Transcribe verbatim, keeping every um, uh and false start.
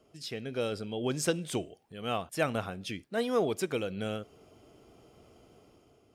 之前那个什么纹身左有没有这样的韩剧？那因为我这个人呢，